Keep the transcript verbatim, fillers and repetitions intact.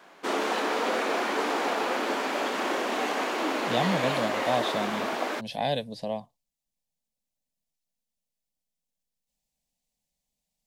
يا عم برضه ما ينفعش يعني. مش عارف بصراحة.